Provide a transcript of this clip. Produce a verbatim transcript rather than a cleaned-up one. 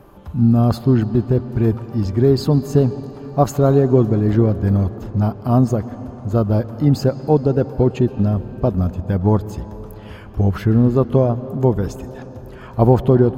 На службите пред изгрејсонце, Австралија го одбележува денот на Анзак, за да им се оддаде почит на паднатите борци. Поопширно за тоа во вестите. А во вториот